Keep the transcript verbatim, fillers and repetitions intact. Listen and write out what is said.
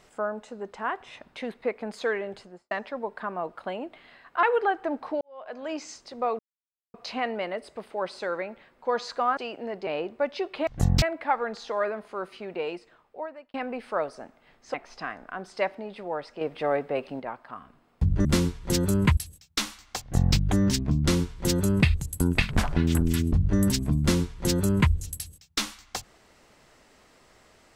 firm to the touch. A toothpick inserted into the center will come out clean. I would let them cool at least about ten minutes before serving. Of course, scones eat in the day, but you can cover and store them for a few days, or they can be frozen. So next time, I'm Stephanie Jaworski of joy baking dot com.